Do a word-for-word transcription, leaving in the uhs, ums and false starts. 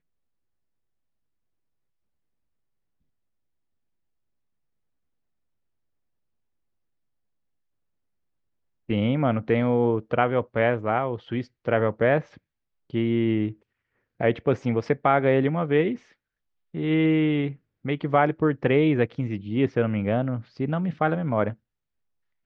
Sim, mano, tem o Travel Pass lá, o Swiss Travel Pass, que aí, tipo assim, você paga ele uma vez e meio que vale por três a quinze dias, se eu não me engano, se não me falha a memória.